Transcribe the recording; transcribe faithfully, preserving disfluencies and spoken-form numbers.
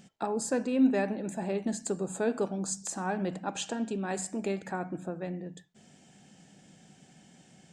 Außerdem werden im Verhältnis zur Bevölkerungszahl mit Abstand die meisten Geldkarten verwendet.